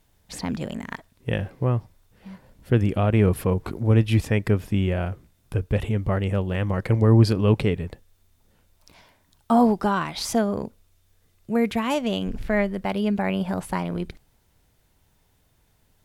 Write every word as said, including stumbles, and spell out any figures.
first time doing that. Yeah, well, yeah. For the audio folk, what did you think of the uh, the Betty and Barney Hill landmark, and where was it located? Oh gosh, so we're driving for the Betty and Barney Hill sign, and we